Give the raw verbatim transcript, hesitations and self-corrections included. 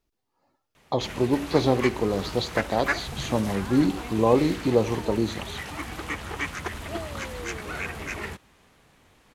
Els productes agrícoles destacats són el vi, l'oli i les hortalisses.